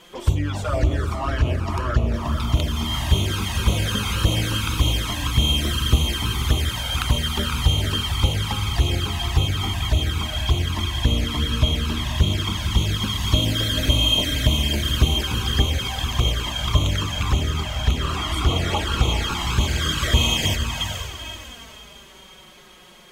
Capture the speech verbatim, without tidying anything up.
You'll see us out here flying in the dark.